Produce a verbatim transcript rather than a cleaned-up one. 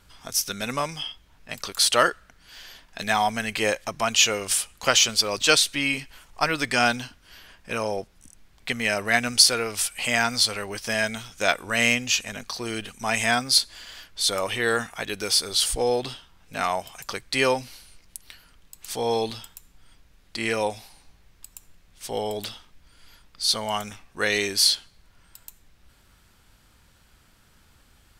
That's the minimum, and click Start. And now I'm going to get a bunch of questions that'll just be under the gun. It'll give me a random set of hands that are within that range and include my hands. So here I did this as fold. Now I click Deal, fold, deal, fold, so on, raise,